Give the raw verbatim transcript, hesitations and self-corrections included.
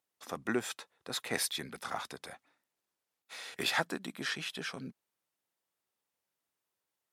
verblüfft das Kästchen betrachtete. Ich hatte die Geschichte schon